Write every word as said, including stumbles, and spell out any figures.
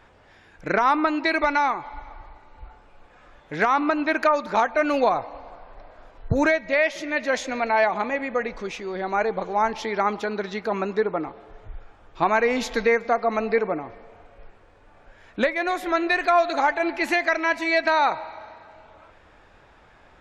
राम मंदिर बना, राम मंदिर का उद्घाटन हुआ, पूरे देश ने जश्न मनाया, हमें भी बड़ी खुशी हुई। हमारे भगवान श्री रामचंद्र जी का मंदिर बना, हमारे इष्ट देवता का मंदिर बना। लेकिन उस मंदिर का उद्घाटन किसे करना चाहिए था?